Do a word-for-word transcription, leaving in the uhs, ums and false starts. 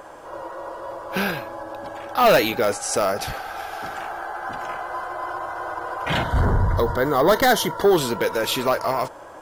I'll let you guys decide. Open. I like how she pauses a bit there. She's like, oh,